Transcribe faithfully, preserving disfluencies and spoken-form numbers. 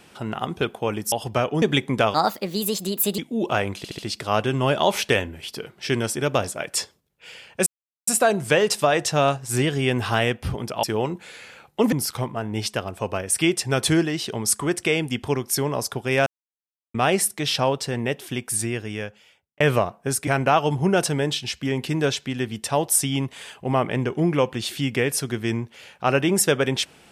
eine Ampelkoalition auch bei uns blicken darauf, wie sich die C D U eigentlich gerade neu aufstellen möchte. Schön, dass ihr dabei seid. Es ist ein weltweiter Serienhype und Auktion. Und uns kommt man nicht daran vorbei. Es geht natürlich um Squid Game, die Produktion aus Korea, die meistgeschaute Netflix-Serie ever. Es kann darum, hunderte Menschen spielen Kinderspiele wie Tauziehen, um am Ende unglaublich viel Geld zu gewinnen. Allerdings, wer bei den